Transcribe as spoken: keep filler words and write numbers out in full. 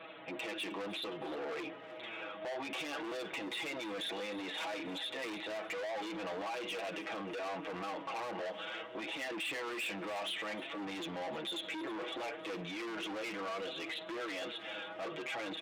and catch a glimpse of glory. While we can't live continuously in these heightened states, after all, even Elijah had to come down from Mount Carmel, we can cherish and draw strength from these moments. As Peter reflected years later on his experience of the transformation